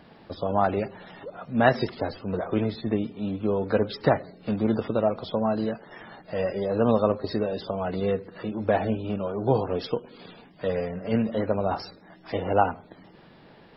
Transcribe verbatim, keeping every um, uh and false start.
Soomaaliya message-kaas uu madaxweynuhu siday iyo garab istaag in dawladda federaalka Soomaaliya ee ciidamada qalabka sida ay Soomaaliyeed ay u baahan yihiin oo ay ugu horeyso in ciidamadaas ay helaan